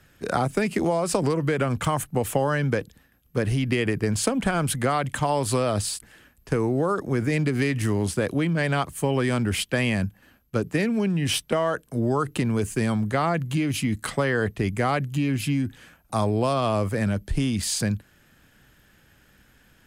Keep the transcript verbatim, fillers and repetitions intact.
I think it was a little bit uncomfortable for him, but but he did it. And sometimes God calls us to work with individuals that we may not fully understand. But then when you start working with them, God gives you clarity. God gives you a love and a peace. And